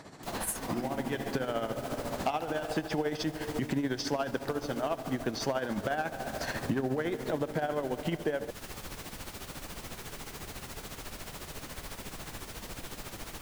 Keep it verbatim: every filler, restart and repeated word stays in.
You want to get uh, out of that situation, you can either slide the person up, you can slide them back. Your weight of the paddler will keep that